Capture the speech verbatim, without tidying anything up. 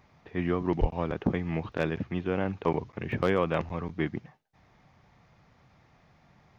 حجاب رو با حالتهای مختلف میذارن تا واکنشهای آدمها رو ببینن.